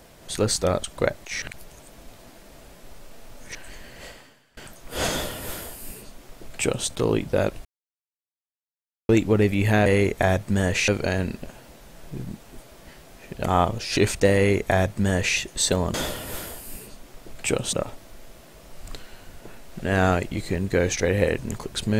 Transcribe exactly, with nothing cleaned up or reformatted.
So let's start scratch. Just delete that. Delete whatever you have. Add mesh and uh, Shift A. Add mesh cylinder. Just uh. Now you can go straight ahead and click smooth.